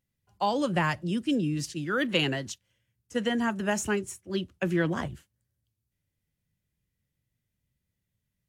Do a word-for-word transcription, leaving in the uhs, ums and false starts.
All of that you can use to your advantage to then have the best night's sleep of your life.